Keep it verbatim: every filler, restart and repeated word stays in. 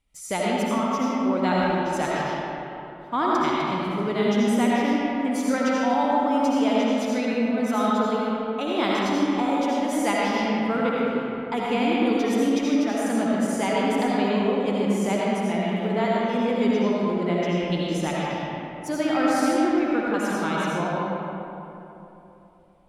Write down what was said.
Settings option for that page section. Content in the Fluid Engine section can stretch all the way to the edge of the screen horizontally and to the edge of the section vertically. Again, you'll just need to adjust some of the settings available in the settings menu for that individual Fluid Engine page section, so they are super duper customizable